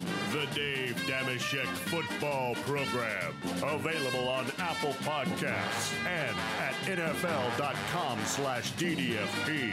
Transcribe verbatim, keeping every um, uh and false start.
The Dave Dameshek Football Program. Available on Apple Podcasts and at N F L dot com slash D D F P.